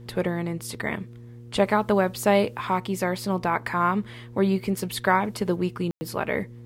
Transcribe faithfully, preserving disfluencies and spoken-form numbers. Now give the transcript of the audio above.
Twitter, and Instagram. Check out the website, hockeys arsenal dot com, where you can subscribe to the weekly newsletter.